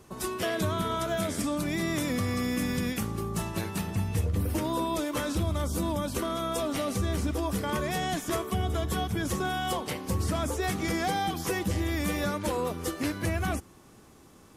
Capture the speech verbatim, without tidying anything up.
Melhor eu sumir. Fui mais um nas suas mãos. Não sei se por carência ou falta de opção. Só sei que eu senti amor e pena.